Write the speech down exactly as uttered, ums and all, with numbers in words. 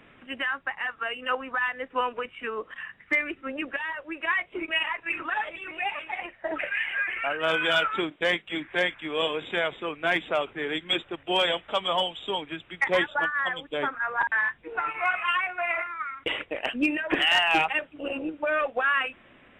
You down forever. You know we riding this one with you. Seriously, you got we got you, man. We love you, man. I love y'all too. Thank you, thank you. Oh, it sounds so nice out there. They missed the boy. I'm coming home soon. Just be patient. I'm coming back. You know we got you everywhere. We worldwide.